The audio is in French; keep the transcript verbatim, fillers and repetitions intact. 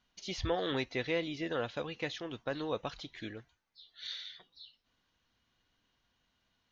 Des investissements ont été réalisés dans la fabrication de panneaux à particules.